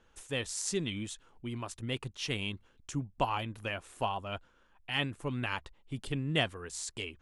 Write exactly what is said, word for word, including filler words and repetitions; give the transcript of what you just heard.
their sinews we must make a chain to bind their father, and from that he can never escape.